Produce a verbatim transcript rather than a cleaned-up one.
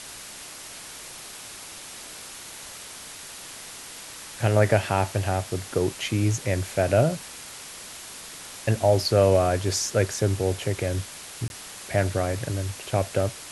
Kind of like a half and half with goat cheese and feta. And also uh, just like simple chicken, pan fried and then chopped up.